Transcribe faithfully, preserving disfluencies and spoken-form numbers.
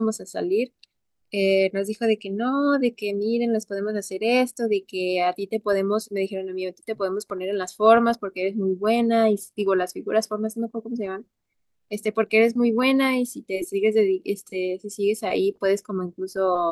vamos a salir, eh, nos dijo de que no, de que miren, les podemos hacer esto, de que a ti te podemos, me dijeron a mí, a ti te podemos poner en las formas porque eres muy buena, y digo, las figuras, formas, no me acuerdo cómo se llaman, este, porque eres muy buena y si te sigues, dedi- este, si sigues ahí, puedes como incluso